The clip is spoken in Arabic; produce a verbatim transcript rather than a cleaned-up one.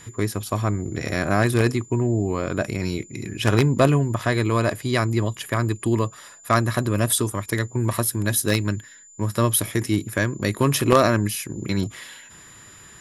كويسه بصراحه. إن- يعني انا عايز ولادي يكونوا آه، لا يعني شاغلين بالهم بحاجه، اللي هو لا في عندي ماتش، في عندي بطوله، في عندي حد بنفسه، فمحتاج اكون بحسن من نفسي دايما، مهتمه بصحتي، فاهم؟ ما يكونش اللي هو انا مش يعني